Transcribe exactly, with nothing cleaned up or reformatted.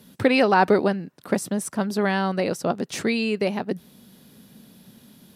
pretty elaborate when Christmas comes around. They also have a tree. They have a